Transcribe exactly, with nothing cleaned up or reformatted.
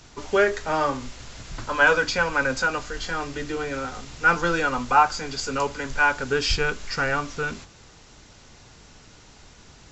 quick, um, on my other channel, my Nintendo Free channel, I'll be doing a, not really an unboxing, just an opening pack of this shit, Triumphant.